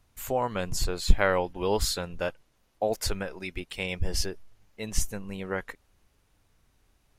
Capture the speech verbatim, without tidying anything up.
Foreman says Harold Wilson that ultimately became his instantly rec-